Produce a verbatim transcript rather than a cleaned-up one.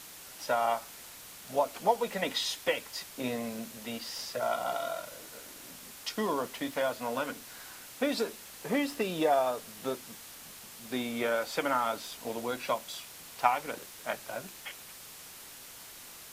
uh, what what we can expect in this uh, tour of two thousand eleven. Who's it? Who's the uh, the the uh, seminars or the workshops targeted at, David?